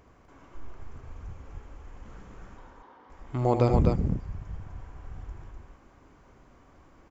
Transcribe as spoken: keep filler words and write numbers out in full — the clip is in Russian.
мода